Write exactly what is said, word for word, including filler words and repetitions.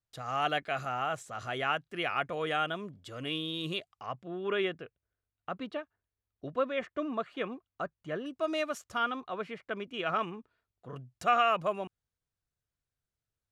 चालकः सहयात्रिआटोयानं जनैः आपूरयत्, अपि च उपवेष्टुं मह्यम् अत्यल्पमेव स्थानम् अवशिष्टमिति अहं क्रुद्धः अभवम्।